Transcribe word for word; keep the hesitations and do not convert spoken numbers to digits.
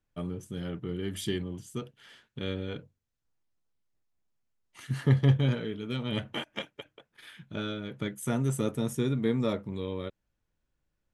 Anlıyorsun eğer böyle bir şeyin olursa. Ee, öyle değil mi? Ee, bak sen de zaten söyledin, benim de aklımda o var.